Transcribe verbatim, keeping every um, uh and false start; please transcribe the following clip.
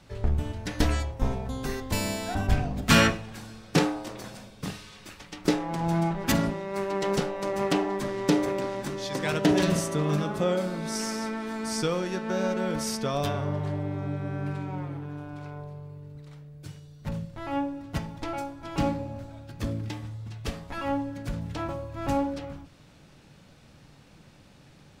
She's got a pistol in the purse, so you better stop.